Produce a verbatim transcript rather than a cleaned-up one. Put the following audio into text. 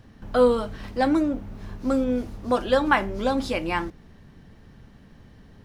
เออแล้วมึงมึงบทเรื่องใหม่มึงเริ่มเขียนยัง